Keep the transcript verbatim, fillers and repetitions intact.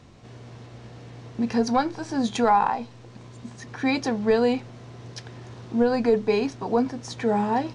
because once this is dry, it creates a really, really good base, but once it's dry,